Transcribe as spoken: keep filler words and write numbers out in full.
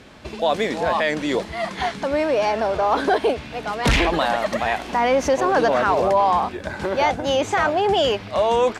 哇 ，Mimi 真係輕啲喎。Mimi 輕好多，你講咩啊？唔係啊，唔係啊。但係你要小心佢個頭喎。一二三 ，Mimi。O